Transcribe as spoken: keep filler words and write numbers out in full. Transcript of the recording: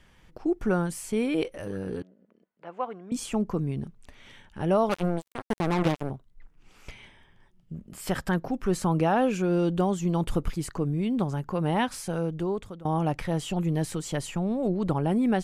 Couple, c'est euh, d'avoir une mission commune. Alors, une mission, c'est un engagement. Certains couples s'engagent dans une entreprise commune, dans un commerce, d'autres dans la création d'une association ou dans l'animation